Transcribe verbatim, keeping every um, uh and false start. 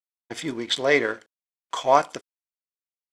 a few weeks later, caught the